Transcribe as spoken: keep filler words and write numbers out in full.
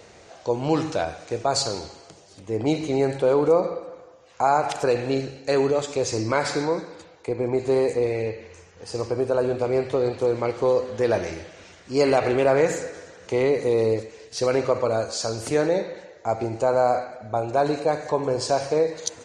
con multas que pasan de mil quinientos euros a tres mil euros, que es el máximo que permite, eh, se nos permite al ayuntamiento dentro del marco de la ley. Y es la primera vez que eh, se van a incorporar sanciones a pintadas vandálicas con mensajes